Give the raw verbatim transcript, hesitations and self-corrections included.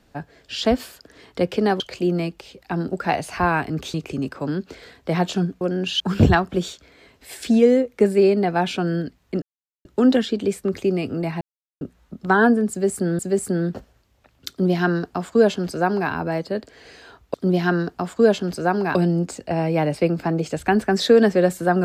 Chef der Kinderklinik am U K S H im Knieklinikum. Der hat schon unglaublich viel gesehen. Der war schon in unterschiedlichsten Kliniken. Der hat Wahnsinnswissen. Wissen. Und wir haben auch früher schon zusammengearbeitet. Und wir haben auch früher schon zusammengearbeitet. Und äh, ja, deswegen fand ich das ganz, ganz schön, dass wir das zusammen